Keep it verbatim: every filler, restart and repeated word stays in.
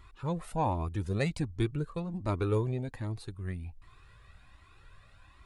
How far do the later biblical and Babylonian accounts agree?